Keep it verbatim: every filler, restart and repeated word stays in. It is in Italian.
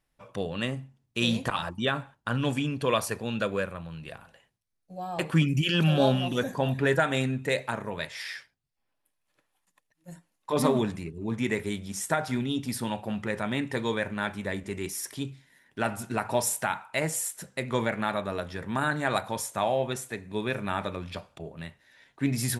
Giappone e Sì. Italia hanno vinto la seconda guerra mondiale. E Wow. quindi il Uomo. mondo è completamente a rovescio. Cosa vuol dire? Vuol dire che gli Stati Uniti sono completamente governati dai tedeschi, la, la costa est è governata dalla Germania, la costa ovest è governata dal Giappone. Quindi si